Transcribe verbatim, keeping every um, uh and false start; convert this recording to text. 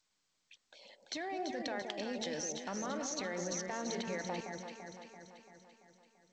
During the Dark Ages, a monastery was founded here by